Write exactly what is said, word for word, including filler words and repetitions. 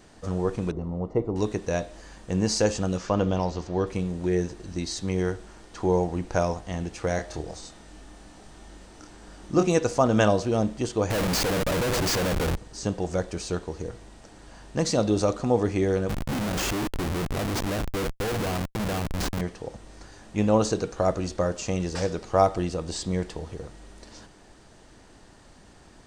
and working with them, and we'll take a look at that in this session on the fundamentals of working with the smear, twirl, repel, and attract tools. Looking at the fundamentals, we want to just go ahead and set up, I've actually set up a simple vector circle here. Next thing I'll do is I'll come over here and I'll shape it. I'll just left click, hold down, come down to the smear tool. You notice that the properties bar changes. I have the properties of the smear tool here.